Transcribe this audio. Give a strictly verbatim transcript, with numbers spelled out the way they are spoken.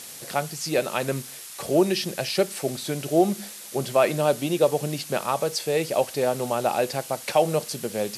erkrankte sie an einem chronischen Erschöpfungssyndrom und war innerhalb weniger Wochen nicht mehr arbeitsfähig. Auch der normale Alltag war kaum noch zu bewältigen.